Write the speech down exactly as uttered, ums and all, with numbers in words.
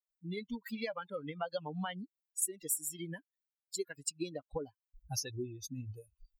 nentuukirira abantu abo ne mbagamba mumanyi ssente sizirina kireka tekigenda kukola. I said we just need to